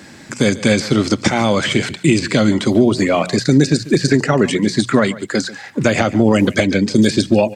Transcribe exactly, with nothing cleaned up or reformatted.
There, there's sort of the power shift is going towards the artist, and this is this is encouraging. This is great because they have more independence, and this is what